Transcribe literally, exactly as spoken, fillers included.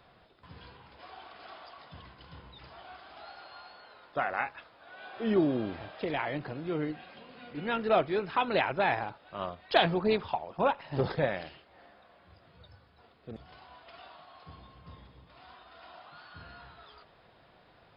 再来，哎呦，这俩人可能就是林章指导觉得他们俩在啊，啊，战术可以跑出来。对。